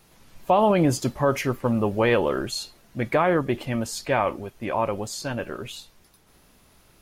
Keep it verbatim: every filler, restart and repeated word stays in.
Following his departure from the Whalers, McGuire became a scout with the Ottawa Senators.